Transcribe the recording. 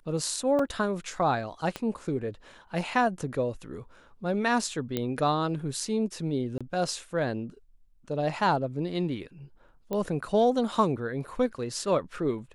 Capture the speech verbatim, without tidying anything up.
But a sore time of trial, I concluded, I had to go through, my master being gone, who seemed to me the best friend that I had of an Indian, both in cold and hunger, and quickly so it proved.